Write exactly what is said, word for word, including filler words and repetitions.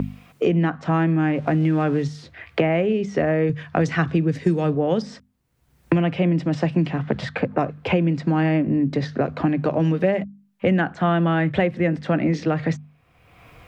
In that time, I, I knew I was gay, so I was happy with who I was. When I came into my second cap, I just like came into my own and just like kind of got on with it. In that time, I played for the under twenties, like I said.